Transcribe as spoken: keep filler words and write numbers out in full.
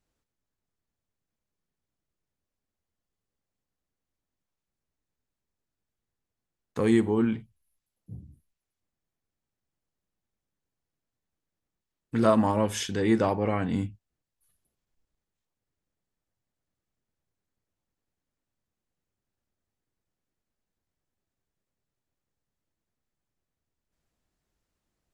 طيب قول لي. لا معرفش ده ايه، ده عبارة عن ايه؟